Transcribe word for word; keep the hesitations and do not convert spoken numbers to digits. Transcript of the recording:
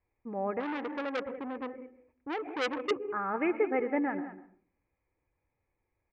Modern അടുക്കള ലഭിക്കുന്നതിൽ ഞാൻ ശരിക്കും ആവേശഭരിതനാണ്.